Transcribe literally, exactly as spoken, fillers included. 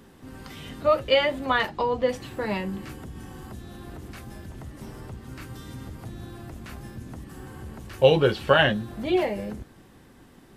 Who is my oldest friend? Oldest friend? Yeah.